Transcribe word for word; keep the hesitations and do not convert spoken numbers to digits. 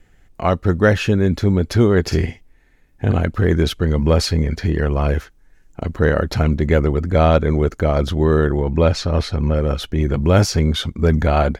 our progression into maturity. And I pray this bring a blessing into your life. I pray our time together with God and with God's word will bless us, and let us be the blessings that God